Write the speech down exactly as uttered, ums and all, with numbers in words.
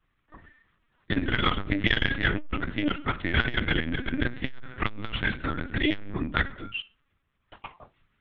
Entre los oficiales y algunos vecinos partidarios de la independencia, pronto se establecerían contactos.